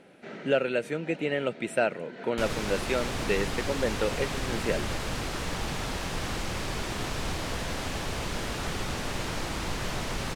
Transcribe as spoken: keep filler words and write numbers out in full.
La relación que tienen los Pizarro con la fundación de este convento es esencial.